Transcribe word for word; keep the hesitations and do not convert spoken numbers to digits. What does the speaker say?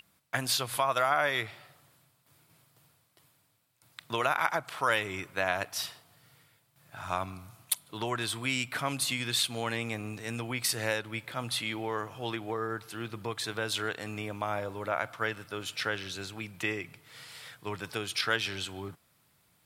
And so, Father, I, Lord, I, I pray that, um, Lord, as we come to you this morning and in the weeks ahead, we come to your holy word through the books of Ezra and Nehemiah. Lord, I pray that those treasures, as we dig, Lord, that those treasures would